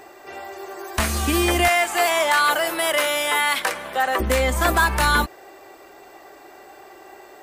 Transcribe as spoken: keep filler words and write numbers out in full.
हीरे से यार मेरे है करते सदा काम।